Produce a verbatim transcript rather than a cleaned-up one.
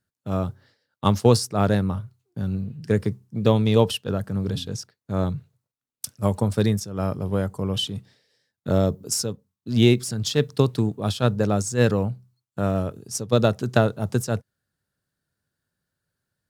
Uh, am fost la Rema, în, cred că în două mii optsprezece, dacă nu greșesc, uh, la o conferință la, la voi acolo și uh, să, ei, să încep totul așa de la zero, uh, să văd atâta, atâția